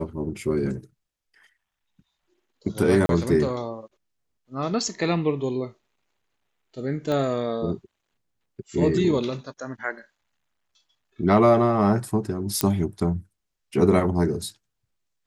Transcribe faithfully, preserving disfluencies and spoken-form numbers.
من شوية يعني. انت والله ايه كويس. طب عملت انت، ايه؟ انا نفس الكلام برضو والله. طب انت ايه فاضي قول. ولا انت بتعمل حاجة؟ لا لا انا قاعد فاضي، عم صاحي وبتاع، مش قادر اعمل حاجة اصلا.